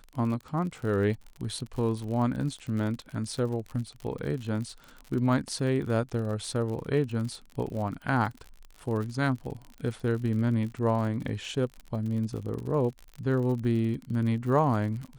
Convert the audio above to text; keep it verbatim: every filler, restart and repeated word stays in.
On the contrary, we suppose one instrument and several principal agents, we might say that there are several agents, but one act. For example, if there be many drawing a ship by means of a rope, there will be many drawing